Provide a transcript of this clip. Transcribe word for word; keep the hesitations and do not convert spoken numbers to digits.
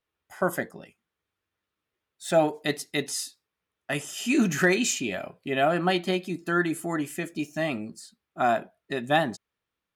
perfectly. So it's it's a huge ratio. You know, it might take you thirty, forty, fifty things, uh, events